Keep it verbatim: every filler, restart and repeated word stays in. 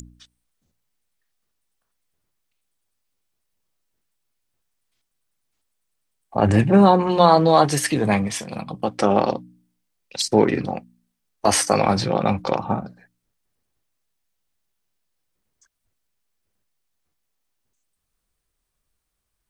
あ、自分はあんまあの味好きじゃないんですよね。なんかバター醤油のパスタの味はなんか、はい。